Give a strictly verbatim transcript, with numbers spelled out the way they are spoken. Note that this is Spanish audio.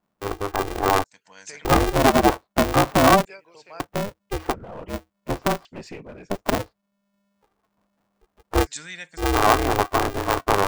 te puede servir. Yo diría que es